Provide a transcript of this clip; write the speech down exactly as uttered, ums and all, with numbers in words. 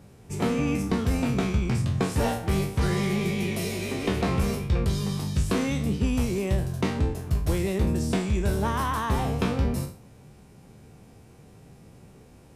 Please, please set me free. Sitting here, waiting to see the light.